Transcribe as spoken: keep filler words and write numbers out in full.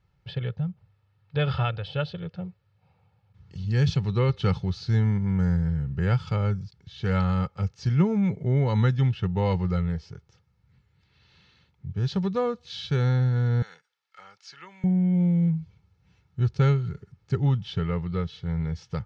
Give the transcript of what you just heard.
של יותם? דרך העדשה של יותם? יש עבודות שאנחנו עושים uh, ביחד, שהצילום הוא המדיום שבו העבודה נעשית. ויש עבודות שהצילום הוא יותר תיעוד של העבודה שנעשתה.